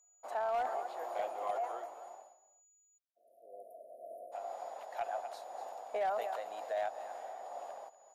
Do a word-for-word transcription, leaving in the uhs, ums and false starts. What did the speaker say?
Tower. And our group. Cutouts. Yeah. I think they need that.